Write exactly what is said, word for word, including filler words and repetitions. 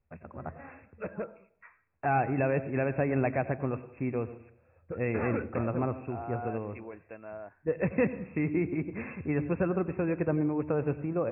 Ah, y la ves, y la ves ahí en la casa con los chiros, eh, eh, con las manos sucias de los... Ah, sí, vuelta nada. Sí, y después el otro episodio que también me gusta de ese estilo